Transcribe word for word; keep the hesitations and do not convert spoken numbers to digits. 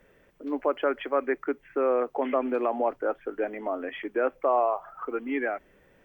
nu face altceva decât să condamne la moarte astfel de animale și de asta hrănirea